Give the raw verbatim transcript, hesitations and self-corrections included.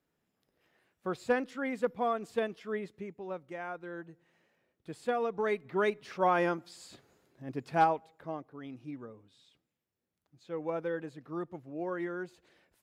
For centuries upon centuries, people have gathered to celebrate great triumphs and to tout conquering heroes. And so whether it is a group of warriors